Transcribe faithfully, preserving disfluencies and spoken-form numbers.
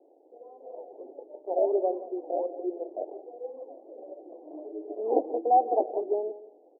for everyone to have agreement. In this club represents